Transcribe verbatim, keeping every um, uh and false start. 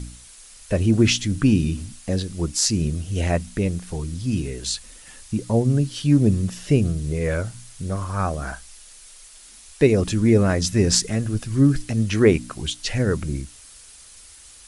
that he wished to be, as it would seem he had been for years, the only human thing near Norhala. Failed to realize this, and with Ruth and Drake was terribly